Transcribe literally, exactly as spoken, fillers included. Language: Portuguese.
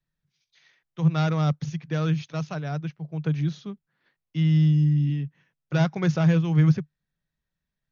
tornaram a psique delas estraçalhadas por conta disso. E pra começar a resolver, você